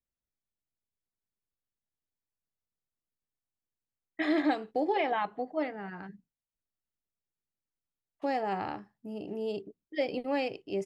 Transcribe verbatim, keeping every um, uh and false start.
不会啦，不会啦，会啦。你你是因为也